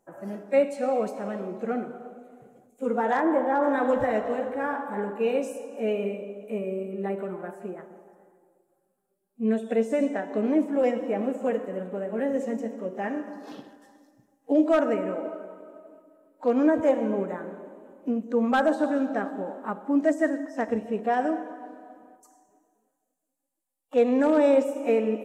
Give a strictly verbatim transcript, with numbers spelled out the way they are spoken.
en el pecho o estaba en un trono. Zurbarán le da una vuelta de tuerca a lo que es eh, eh, la iconografía. Nos presenta con una influencia muy fuerte de los bodegones de Sánchez Cotán un cordero con una ternura tumbado sobre un tajo a punto de ser sacrificado, que no es el